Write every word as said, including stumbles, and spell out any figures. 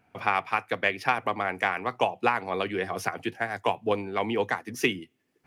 สภาพัฒน์กับแบงก์ชาติประมาณการว่ากรอบล่างของเราอยู่แถว สามจุดห้า กรอบบนเรามีโอกาสถึงสี่